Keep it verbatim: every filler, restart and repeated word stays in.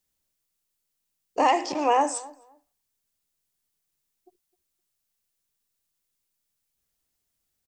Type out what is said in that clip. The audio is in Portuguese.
Ai, que massa.